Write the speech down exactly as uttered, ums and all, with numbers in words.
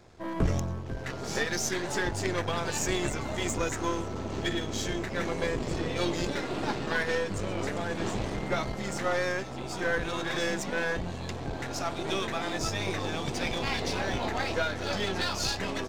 Hey, this is Tarantino behind the scenes of Feast. Let's go video shoot. Got my man D J Yogi right here. Tone's finest. Got Feast right here. You already know what it is, man. That's how we do it behind the scenes. You know, we take over the train. Got G M H.